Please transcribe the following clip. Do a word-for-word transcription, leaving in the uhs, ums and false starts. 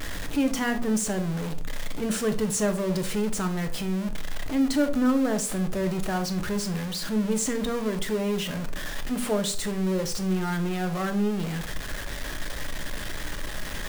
He attacked them suddenly, inflicted several defeats on their king, and took no less than thirty thousand prisoners, whom he sent over to Asia and forced to enlist in the army of Armenia.